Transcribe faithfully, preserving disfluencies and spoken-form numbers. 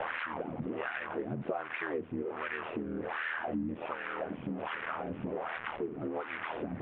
Yeah, I'm curious. What is... So, what do you...